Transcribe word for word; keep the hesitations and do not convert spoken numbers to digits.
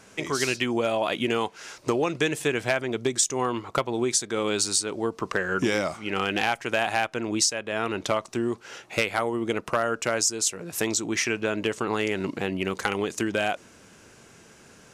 I think we're going to do well. You know, the one benefit of having a big storm a couple of weeks ago is is that we're prepared. Yeah. You know, and after that happened, we sat down and talked through, hey, how are we going to prioritize this, or the things that we should have done differently, and, and you know, kind of went through that.